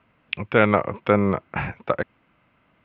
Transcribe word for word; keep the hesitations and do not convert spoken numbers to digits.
ten, ten, ta